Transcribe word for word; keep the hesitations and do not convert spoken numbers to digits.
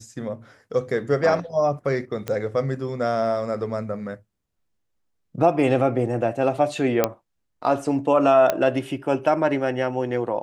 Benissimo. Ok, proviamo Vai. a fare il contrario. Fammi tu una, una domanda a me. Va bene, va bene, dai, te la faccio io. Alzo un po' la, la difficoltà, ma rimaniamo in Europa.